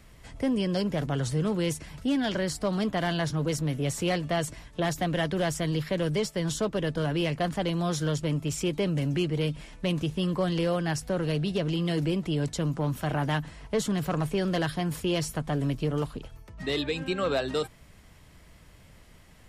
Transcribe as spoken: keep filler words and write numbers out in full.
tendiendo a intervalos de nubes, y en el resto aumentarán las nubes medias y altas. Las temperaturas en ligero descenso, pero todavía alcanzaremos los veintisiete en Bembibre, veinticinco en León, Astorga y Villablino y veintiocho en Ponferrada. Es una información de la Agencia Estatal de Meteorología. Del veintinueve al doce